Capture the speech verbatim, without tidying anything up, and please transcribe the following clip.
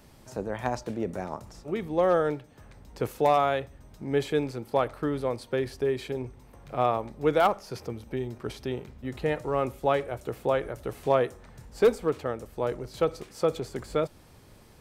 So there has to be a balance. We've learned to fly missions and fly crews on space station um, without systems being pristine. You can't run flight after flight after flight since return to flight with such, such a success.